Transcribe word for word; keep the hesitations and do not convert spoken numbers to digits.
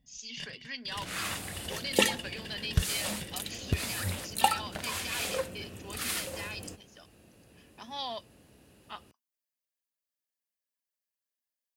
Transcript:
吸水，就是你要国内的面粉用的那些呃水呀东西，你要再加一点点，酌情再加一点才行。然后。